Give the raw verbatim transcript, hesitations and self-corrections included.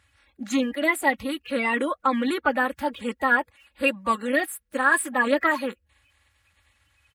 जिंकण्यासाठी खेळाडू अंमली पदार्थ घेतात हे बघणंच त्रासदायक आहे.